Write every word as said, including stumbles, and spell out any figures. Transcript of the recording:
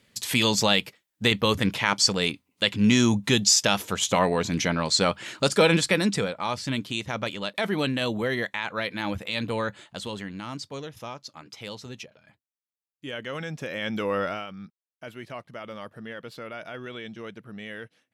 feels like they both encapsulate like new good stuff for Star Wars in general. So let's go ahead and just get into it. Austin and Keith, how about you let everyone know where you're at right now with Andor, as well as your non-spoiler thoughts on Tales of the Jedi. Yeah, going into Andor, um, as we talked about in our premiere episode, I, I really enjoyed the premiere.